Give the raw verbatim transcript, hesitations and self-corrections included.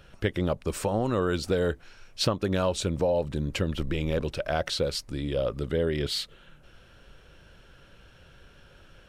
picking up the phone, or is there something else involved in terms of being able to access the uh, the various